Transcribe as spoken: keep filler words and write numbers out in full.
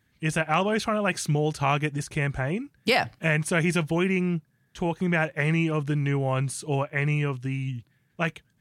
is that Albo's trying to like small target this campaign. Yeah. And so he's avoiding talking about any of the nuance or any of the like